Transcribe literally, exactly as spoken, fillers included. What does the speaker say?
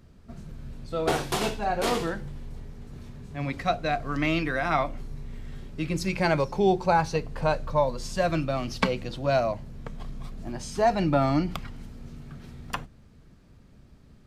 So when I flip that over and we cut that remainder out, you can see kind of a cool classic cut called a seven bone steak as well. And a seven bone